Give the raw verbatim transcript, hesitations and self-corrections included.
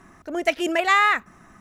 ก็มึงจะกินไหมล่ะ